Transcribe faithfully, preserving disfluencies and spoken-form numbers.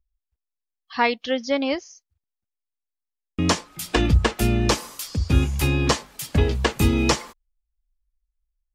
hydrogen is